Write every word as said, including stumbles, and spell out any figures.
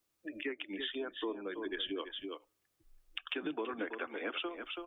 την οικιακινησία των υπηρεσιών. Και δεν μπορώ να εκταμιεύσω